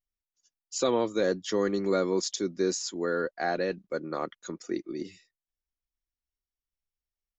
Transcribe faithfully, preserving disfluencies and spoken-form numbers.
Some of the adjoining levels to this were added, but not completely.